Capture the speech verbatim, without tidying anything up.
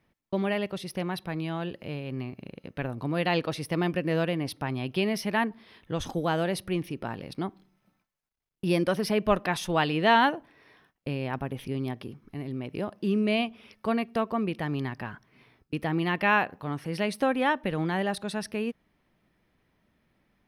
cómo era el ecosistema español, en, eh, perdón, cómo era el ecosistema emprendedor en España y quiénes eran los jugadores principales, ¿no? Y entonces ahí por casualidad eh, apareció Iñaki en el medio y me conectó con Vitamina K. Vitamina K, conocéis la historia, pero una de las cosas que hice